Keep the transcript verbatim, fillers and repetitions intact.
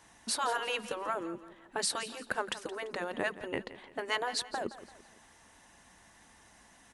I saw her leave the room. I saw you come to the window and open it, and then I spoke.